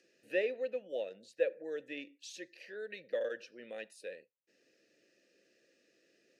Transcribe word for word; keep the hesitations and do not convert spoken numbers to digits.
They were the ones that were the security guards, we might say.